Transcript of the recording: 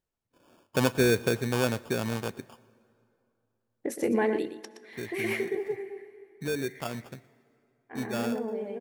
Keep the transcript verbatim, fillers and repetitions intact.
Tenemos que estar diciendo, bueno, quédame un ratito. Estoy malito. Sí, estoy malito. Dale, tanto. Y ya.